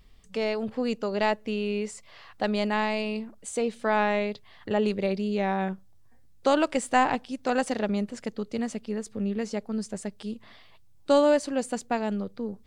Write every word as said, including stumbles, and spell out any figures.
que un juguito gratis. También hay Safe Ride, la librería. Todo lo que está aquí, todas las herramientas que tú tienes aquí disponibles ya cuando estás aquí, todo eso lo estás pagando tú.